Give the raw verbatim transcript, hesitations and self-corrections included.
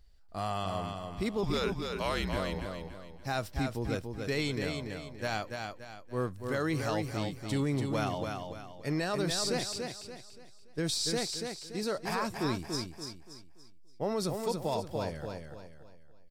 Um, people that, that I know have people that they know that were very healthy, doing well, and now they're sick. They're sick. These are athletes. One was a football player.